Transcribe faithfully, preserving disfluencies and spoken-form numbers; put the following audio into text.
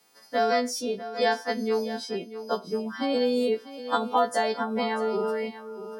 เซเว่นฉีดยากันยุงฉีดตบยุงให้รีบทั้งพอใจทั้งแมวเลย